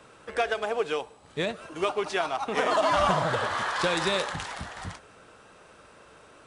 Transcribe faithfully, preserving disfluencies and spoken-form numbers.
까지 한번 해보죠. 예? 누가 꼴찌 하나. 예. 자, 이제